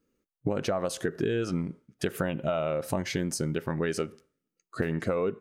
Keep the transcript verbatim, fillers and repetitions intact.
what JavaScript is and different uh, functions and different ways of creating code.